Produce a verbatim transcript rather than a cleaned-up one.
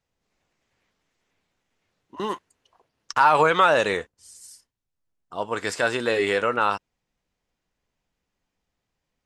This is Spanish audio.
Mm. Ah, jue madre. No, porque es que así le dijeron a...